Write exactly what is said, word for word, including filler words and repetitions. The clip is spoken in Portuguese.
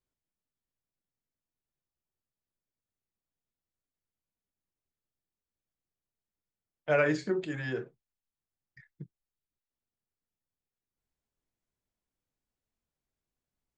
Era isso que eu queria.